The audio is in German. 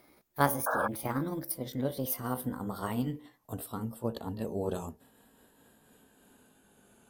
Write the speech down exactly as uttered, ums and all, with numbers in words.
Was ist die Entfernung zwischen Ludwigshafen am Rhein und Frankfurt an der Oder?